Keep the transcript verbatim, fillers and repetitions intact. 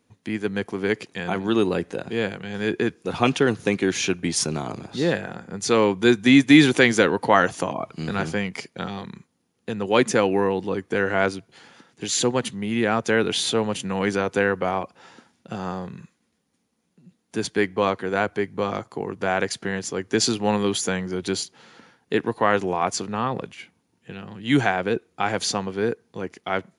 be the Miklovic. And I really like that. Yeah, man. It, it the hunter and thinker should be synonymous. Yeah, and so th- these these are things that require thought, mm-hmm. and I think um, in the whitetail world, like there has there's so much media out there, there's so much noise out there about um, this big buck or that big buck or that experience. Like this is one of those things that just it requires lots of knowledge. You know, you have it. I have some of it. Like I